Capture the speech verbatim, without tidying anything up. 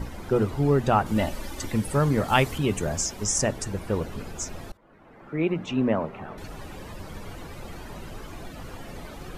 Go to hooer dot net to confirm your I P address is set to the Philippines. Create a Gmail account.